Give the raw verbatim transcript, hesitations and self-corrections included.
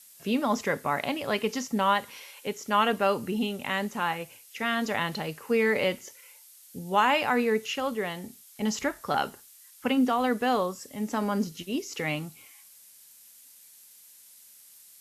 female strip bar, any, like, it's just not, it's not about being anti-trans or anti-queer. It's, why are your children in a strip club putting dollar bills in someone's G-string?